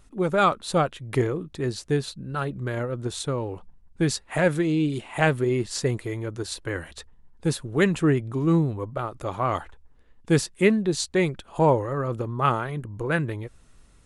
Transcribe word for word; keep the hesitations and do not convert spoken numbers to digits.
without such guilt is this nightmare of the soul, this heavy, heavy sinking of the spirit, this wintry gloom about the heart, this indistinct horror of the mind blending it